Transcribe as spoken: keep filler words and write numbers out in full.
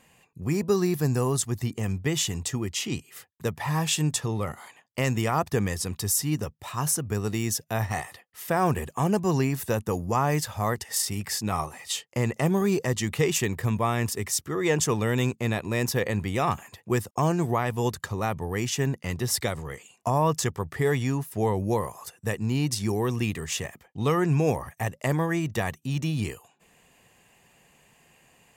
We believe in those with the ambition to achieve, the passion to learn, and the optimism to see the possibilities ahead. Founded on a belief that the wise heart seeks knowledge, and Emory Education combines experiential learning in Atlanta and beyond with unrivaled collaboration and discovery, all to prepare you for a world that needs your leadership. Learn more at emory dot e d u.